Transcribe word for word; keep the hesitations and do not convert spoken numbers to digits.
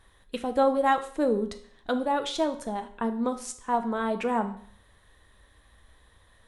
If I go without food and without shelter, I must have my dram.